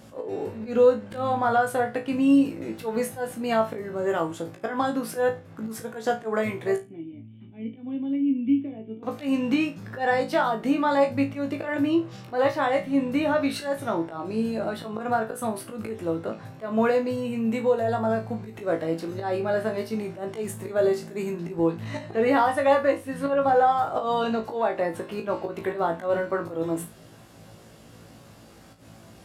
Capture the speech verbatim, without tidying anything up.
विरोध मला असं वाटतं की मी चोवीस तास मी या फील्डमध्ये राहू शकते, कारण मला दुसऱ्यात दुसरं कशात तेवढा इंटरेस्ट नाही आहे. आणि त्यामुळे मला हिंदी करायचं होतं. फक्त हिंदी करायच्या आधी मला एक भीती होती, कारण मी मला शाळेत हिंदी हा विषयच नव्हता. मी शंभर मार्क संस्कृत घेतलं होतं, त्यामुळे मी हिंदी बोलायला मला खूप भीती वाटायची. म्हणजे आई मला सांगायची निदान त्या इस्त्रीवाल्याची तरी हिंदी बोल. तर ह्या सगळ्या बेसिसवर मला नको वाटायचं की नको, तिकडे वातावरण पण बरं नसतं.